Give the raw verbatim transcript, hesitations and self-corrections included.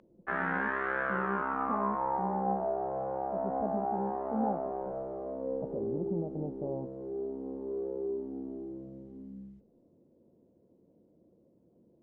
Okej, wróćmy natomiast do...